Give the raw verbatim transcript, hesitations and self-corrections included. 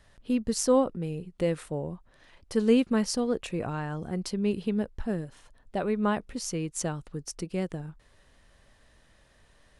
He besought me, therefore, to leave my solitary isle and to meet him at Perth, that we might proceed southwards together.